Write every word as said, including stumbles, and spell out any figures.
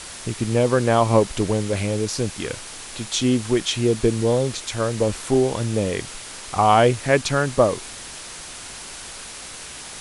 He could never now hope to win the hand of Cynthia, to achieve which he had been willing to turn both fool and knave. Aye, had turned both.